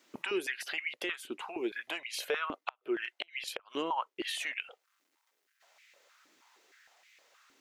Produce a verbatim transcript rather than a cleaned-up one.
deux extrémités se trouvent des demi-sphères appelées hémisphère nord et sud.